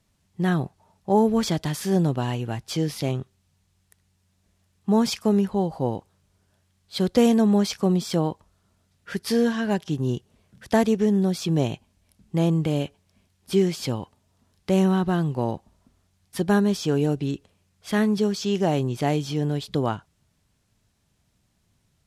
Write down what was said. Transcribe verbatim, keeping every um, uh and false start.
なお、応募者多数の場合は抽選。申し込み方法。所定の申込書、普通はがきにふたりぶんの氏名、年齢、住所、電話番号、燕市及び三条市以外に在住の人は、